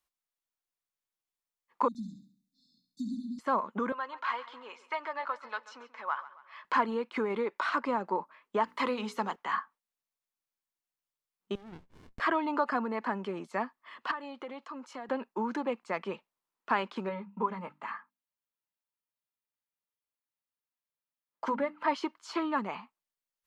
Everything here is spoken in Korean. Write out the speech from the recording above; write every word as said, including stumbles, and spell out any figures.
곧서 노르마닌 바이킹이 생강을 거슬러 침입해와 파리의 교회를 파괴하고 약탈을 일삼았다. 이 카롤린거 가문의 반개이자 파리 일대를 통치하던 우드 백작이 바이킹을 몰아냈다. 구백팔십칠 년에